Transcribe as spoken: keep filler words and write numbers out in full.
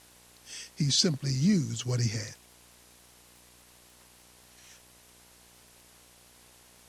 He simply used what he had.